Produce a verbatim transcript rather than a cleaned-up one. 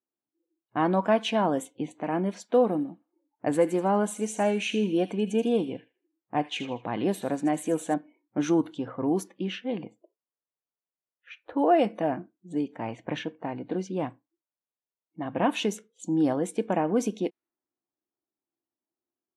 Оно качалось из стороны в сторону, задевало свисающие ветви деревьев, отчего по лесу разносился жуткий хруст и шелест. «Что это?» — заикаясь, прошептали друзья. Набравшись смелости, паровозики